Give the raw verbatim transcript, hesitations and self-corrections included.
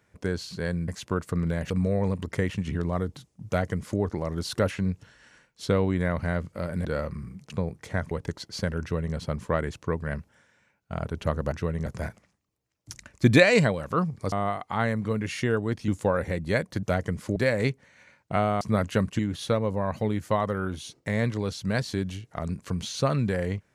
this and expert from the national moral implications. You hear a lot of back and forth, a lot of discussion. So we now have uh, an um, National Catholic Ethics Center joining us on Friday's program uh, to talk about joining us that. Today, however, uh, I am going to share with you far ahead yet to back and forth today. Uh, let's not jump to some of our Holy Father's Angelus message on, from Sunday